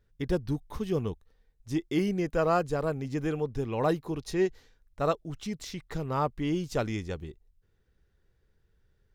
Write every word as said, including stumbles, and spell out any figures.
এটা দুঃখজনক যে এই নেতারা যারা নিজেদের মধ্যে লড়াই করছে, তারা উচিৎ শিক্ষা না পেয়েই চালিয়ে যাবে।